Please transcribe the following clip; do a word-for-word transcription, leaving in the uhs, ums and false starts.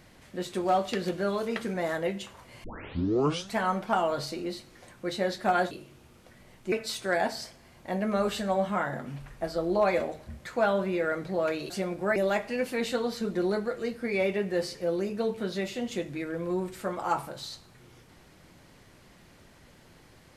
Mister Welch's ability to manage town policies, which has caused the stress and emotional harm as a loyal twelve-year employee. Him great elected officials who deliberately created this illegal position should be removed from office.